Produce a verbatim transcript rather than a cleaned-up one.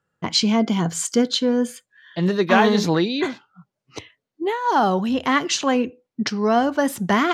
She had to have stitches. And did the guy and, just leave? No, he actually drove us back